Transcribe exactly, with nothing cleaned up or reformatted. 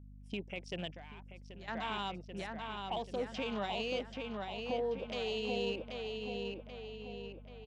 few picks in the draft. Picks in the yeah, draft. Um, yeah. Draft. Um, also, yeah. Chain Wright. Also, Chain Wright. Hold a a a.